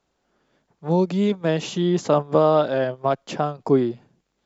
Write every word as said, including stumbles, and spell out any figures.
Mugi Meshi Sambar and Makchang Gui